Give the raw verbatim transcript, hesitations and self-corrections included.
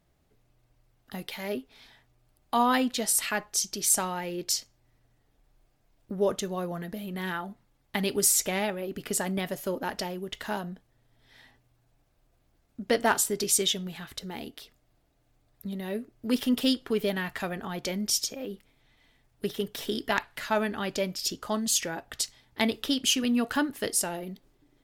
Okay? I just had to decide, what do I want to be now? And it was scary because I never thought that day would come. But that's the decision we have to make. You know, we can keep within our current identity. We can keep that current identity construct, and it keeps you in your comfort zone.